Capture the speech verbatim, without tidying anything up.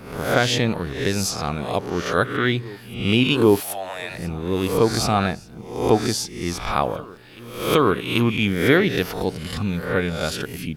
profession or your business is on an upward trajectory, maybe go and really focus on it. Focus is power. Third, it would be very difficult to become an accredited investor if you